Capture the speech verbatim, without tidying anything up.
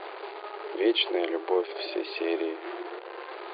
Вечная любовь, все серии.